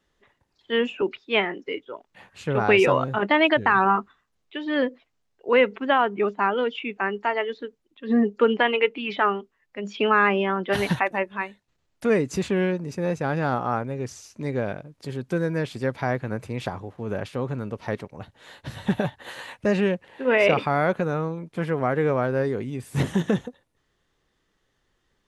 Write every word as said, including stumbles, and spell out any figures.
吃薯片这种就会有，呃，但那个打了，就是我也不知道有啥乐趣，反正大家就是就是蹲在那个地上，跟青蛙一样，就在那拍拍拍。对，其实你现在想想啊，那个那个就是蹲在那使劲拍，可能挺傻乎乎的，手可能都拍肿了。但是小孩对，儿可能就是玩这个玩的有意思。